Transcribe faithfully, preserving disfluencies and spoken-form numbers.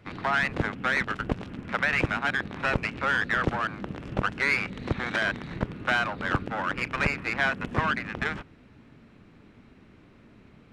Inclined to favor committing the one hundred seventy-third Airborne Brigade to that battle, therefore. He believes he has authority to do so.